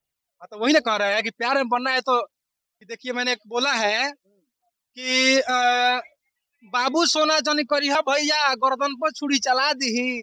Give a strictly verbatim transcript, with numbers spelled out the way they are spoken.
हाँ, तो वही ना कह रहे हैं कि प्यार में पड़ना है तो कि देखिए मैंने एक बोला है कि अ, बाबू सोना जन करिह भैया गर्दन पर छुरी चला दी